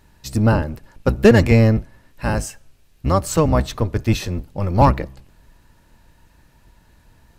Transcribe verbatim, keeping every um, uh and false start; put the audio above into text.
demand, but then again has not so much competition on the market.